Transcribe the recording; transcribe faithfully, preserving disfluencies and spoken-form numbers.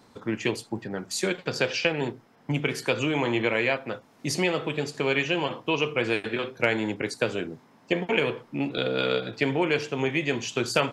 заключил с Путиным. Все это совершенно непредсказуемо, невероятно. И смена путинского режима тоже произойдет крайне непредсказуемо. Тем более, вот, э, тем более, что мы видим, что сам